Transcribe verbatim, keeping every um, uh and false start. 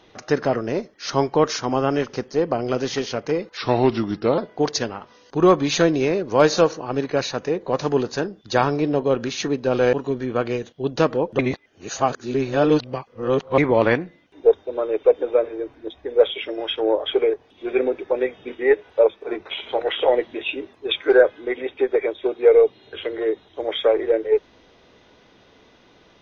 স্বার্থের কারণে সংকট সমাধানের ক্ষেত্রে বাংলাদেশের সাথে সহযোগিতা করছে না। পুরো বিষয় নিয়ে ভয়েস অফ আমেরিকার সাথে কথা বলেছেন জাহাঙ্গীরনগর বিশ্ববিদ্যালয়ের পূর্ব বিভাগের অধ্যাপক বলেন, বর্তমানে আপনি জানেন যে মুসলিম রাষ্ট্রসমূহ আসলে যুদ্ধের মধ্যে অনেক বিভেদ, পারস্পরিক সমস্যা অনেক বেশি। বিশেষ করে মিডল ইস্টে দেখেন সৌদি আরব, এর সঙ্গে সমস্যা ইরানের,